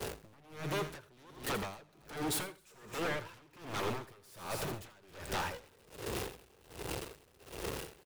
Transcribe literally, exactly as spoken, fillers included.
بنیادی تخلیق کے بعد کنسرٹ چھوٹے اور ہلکے نغموں کے ساتھ جاری رہتا ہے.